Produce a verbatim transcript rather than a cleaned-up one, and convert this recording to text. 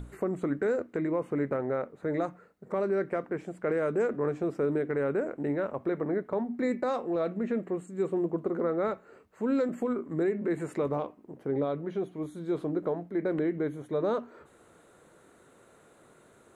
சொல்லிட்டு தெளிவாக சொல்லிட்டாங்க. சரிங்களா? காலேஜில் கேப்டேஷன்ஸ் கிடையாது, டொனேஷன்ஸ் எதுவுமே கிடையாது. நீங்கள் அப்ளை பண்ணுங்கள். கம்ப்ளீட்டாக உங்களுக்கு அட்மிஷன் ப்ரொசீஜர்ஸ் வந்து கொடுத்துருக்குறாங்க. ஃபுல் அண்ட் ஃபுல் மெரிட் பேசிஸில் தான். சரிங்களா? அட்மிஷன்ஸ் ப்ரொசீஜர்ஸ் வந்து கம்ப்ளீட்டாக மெரிட் பேசிஸில் தான்.